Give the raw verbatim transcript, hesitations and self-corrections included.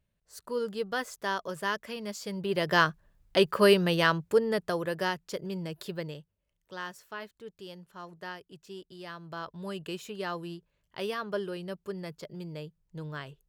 ꯁ꯭ꯀꯨꯜꯒꯤ ꯕꯁꯇ ꯑꯣꯖꯥꯈꯩꯅ ꯁꯤꯟꯕꯤꯔꯒ ꯑꯩꯈꯣꯏ ꯃꯌꯥꯝ ꯄꯨꯟꯅ ꯇꯧꯔꯒ ꯆꯠꯃꯤꯟꯅꯈꯤꯕꯅꯦ, ꯀ꯭ꯂꯥꯁ ꯐꯥꯏꯞ ꯇꯨ ꯇꯦꯟ ꯐꯥꯎꯗ ꯏꯆꯦ ꯏꯌꯥꯝꯕ ꯃꯣꯏꯒꯩꯁꯨ ꯌꯥꯎꯢ, ꯑꯌꯥꯝꯕ ꯂꯣꯏꯅ ꯄꯨꯟꯅ ꯆꯠꯃꯤꯟꯅꯩ, ꯅꯨꯡꯉꯥꯏ꯫